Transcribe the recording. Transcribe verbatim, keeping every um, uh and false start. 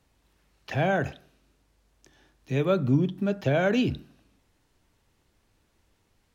Tæl. Det var gut med tæl i.